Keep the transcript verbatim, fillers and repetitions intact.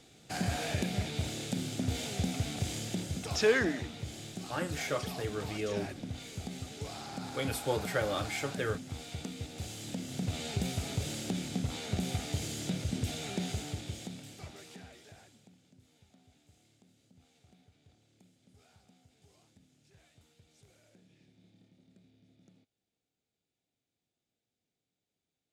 Two. I am shocked they revealed... We're going to spoil the trailer. I'm shocked they revealed...